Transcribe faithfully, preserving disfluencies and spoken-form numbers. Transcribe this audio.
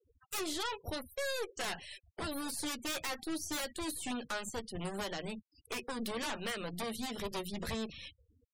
Et j'en profite pour vous souhaiter à tous et à tous une, en cette nouvelle année, et au-delà même, de vivre et de vibrer